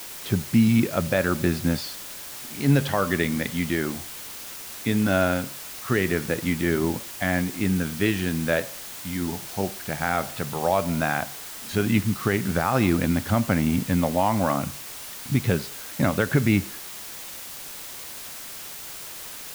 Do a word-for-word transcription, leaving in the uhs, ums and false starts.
to be a better business in the targeting that you do, in the creative that you do, and in the vision that you hope to have to broaden that so that you can create value in the company in the long run? Because, you know, there could be